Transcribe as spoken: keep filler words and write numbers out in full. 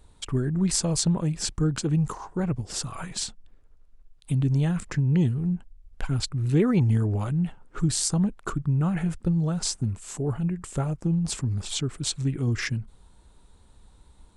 Westward, we saw some icebergs of incredible size, and in the afternoon passed very near one whose summit could not have been less than four hundred fathoms from the surface of the ocean.